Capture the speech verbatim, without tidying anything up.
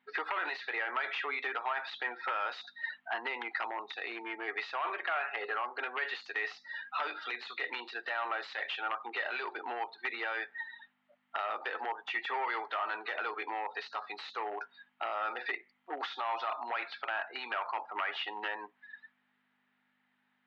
If you're following this video, make sure you do the hyperspin first and then you come on to Emu Movie. So I'm going to go ahead and I'm going to register this. Hopefully this will get me into the download section and I can get a little bit more of the video, uh, a bit more of a tutorial done and get a little bit more of this stuff installed. Um, if it all snarls up and waits for that email confirmation, then